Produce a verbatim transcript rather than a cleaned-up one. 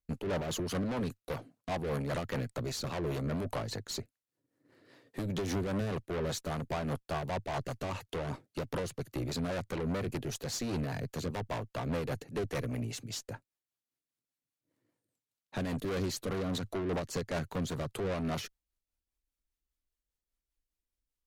No, tulevaisuus on monikko, avoin ja rakennettavissa halujemme mukaiseksi. Hugues de Jouvenel puolestaan painottaa vapaata tahtoa ja prospektiivisen ajattelun merkitystä siinä, että se vapauttaa meidät determinismistä. Hänen työhistoriansa kuuluvat sekä Conservatoire